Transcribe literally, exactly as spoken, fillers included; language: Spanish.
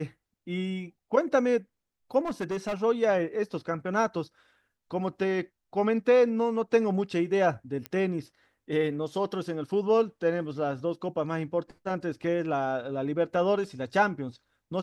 Y cuéntame, ¿cómo se desarrolla e- estos campeonatos? Como te comenté, no, no tengo mucha idea del tenis. Eh, nosotros en el fútbol tenemos las dos copas más importantes, que es la, la Libertadores y la Champions. No